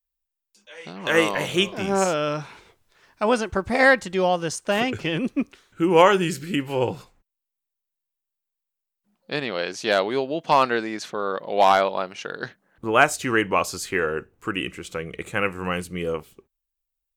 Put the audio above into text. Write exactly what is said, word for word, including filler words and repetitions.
I, I, I hate these. Uh, I wasn't prepared to do all this thanking. Who are these people? Anyways, yeah, we'll we'll ponder these for a while, I'm sure. The last two raid bosses here are pretty interesting. It kind of reminds me of